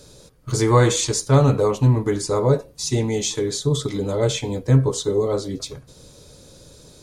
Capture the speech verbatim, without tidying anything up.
Развивающиеся страны должны мобилизовать все имеющиеся ресурсы для наращивания темпов своего развития.